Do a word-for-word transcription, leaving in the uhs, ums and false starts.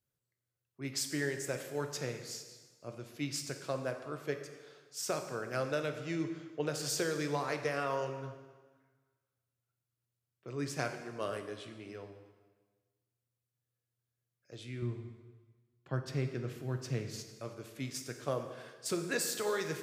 We experience that foretaste of the feast to come, that perfect supper. Now, none of you will necessarily lie down, but at least have it in your mind as you kneel, as you partake in the foretaste of the feast to come. So this story, the